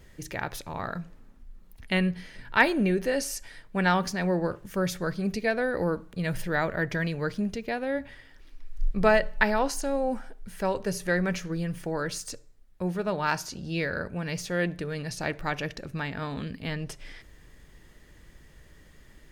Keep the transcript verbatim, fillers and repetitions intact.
these gaps are. And I knew this when Alex and I were work- first working together, or, you know, throughout our journey working together. But I also felt this very much reinforced over the last year when I started doing a side project of my own. And